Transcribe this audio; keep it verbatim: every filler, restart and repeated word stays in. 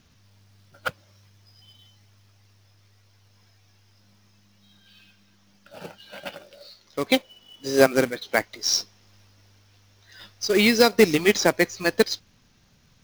Okay, this is another best practice. So use of the limits apex methods